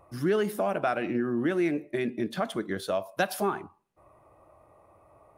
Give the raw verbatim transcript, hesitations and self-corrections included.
really thought about it and you're really in, in, in touch with yourself, that's fine.